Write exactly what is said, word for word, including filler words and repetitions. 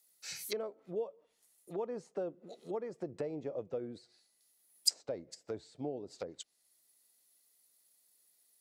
You know, what what is the what is the danger of those states, those smaller states?